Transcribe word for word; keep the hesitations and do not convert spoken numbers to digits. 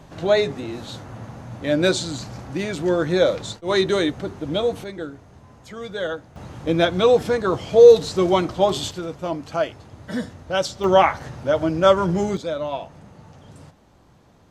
played these, and this is these were his. The way you do it, you put the middle finger through there, and that middle finger holds the one closest to the thumb tight. That's the rock. That one never moves at all.